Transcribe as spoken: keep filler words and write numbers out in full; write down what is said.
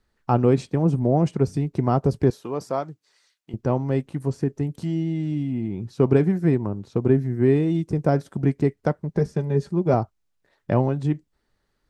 À noite tem uns monstros assim que matam as pessoas, sabe? Então meio que você tem que sobreviver, mano. Sobreviver e tentar descobrir o que é que tá acontecendo nesse lugar. É onde